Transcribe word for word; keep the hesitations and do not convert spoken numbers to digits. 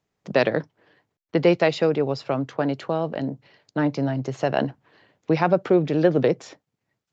the better. The data I showed you was from twenty twelve and nineteen ninety-seven. We have improved a little bit,